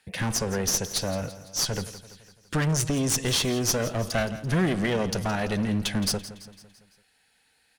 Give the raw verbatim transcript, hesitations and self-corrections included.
a council race that uh, sort of brings these issues of, of that very real divide in, in terms of